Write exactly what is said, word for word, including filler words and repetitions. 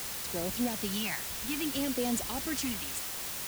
grow throughout the year, giving amp bands opportunities